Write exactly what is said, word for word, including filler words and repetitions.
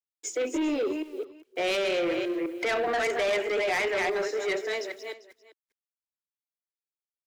sempre é, ter algumas ideias legais, algumas sugestões.